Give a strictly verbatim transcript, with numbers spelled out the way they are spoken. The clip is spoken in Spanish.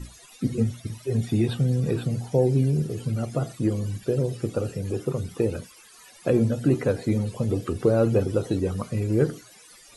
Y en, sí en sí es un, es un hobby, es una pasión, pero que trasciende fronteras. Hay una aplicación, cuando tú puedas verla, se llama Ever,